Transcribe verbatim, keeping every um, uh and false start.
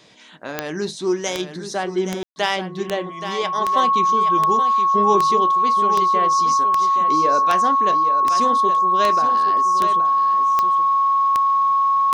Euh, le soleil, euh, tout le ça, soleil, les montagnes, de la lumière, enfin quelque chose de beau qu'on va aussi retrouver sur G T A six. Et euh, par exemple, si on se retrouverait, bah, si on se